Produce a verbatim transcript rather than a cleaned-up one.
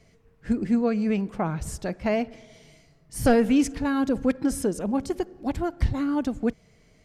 Who, who are you in Christ, okay? So these cloud of witnesses, and what, are the, what were a cloud of witnesses?